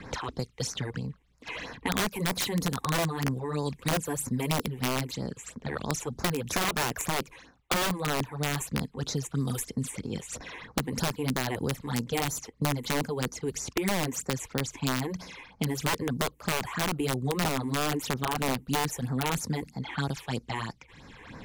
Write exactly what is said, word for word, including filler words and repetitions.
topic disturbing. Now, our connection to the online world brings us many advantages. There are also plenty of drawbacks, like online harassment, which is the most insidious. We've been talking about it with my guest, Nina Jankowicz, who experienced this firsthand and has written a book called How to Be a Woman Online, Surviving Abuse and Harassment, and How to Fight Back.